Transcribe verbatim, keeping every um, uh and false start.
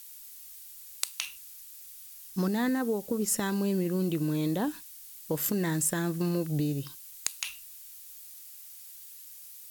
munaana bw'okubisaamu emirundi mwenda ofuna nsanvu mu bbiri.